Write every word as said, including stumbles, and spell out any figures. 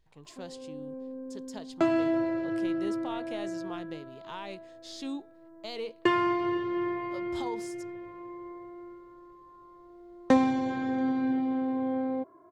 I can trust you to touch my baby. Okay, this podcast is my baby. I shoot, edit, uh, post.